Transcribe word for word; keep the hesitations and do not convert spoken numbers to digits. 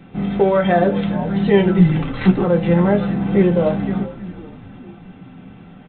four heads, soon to be legitimers, due to the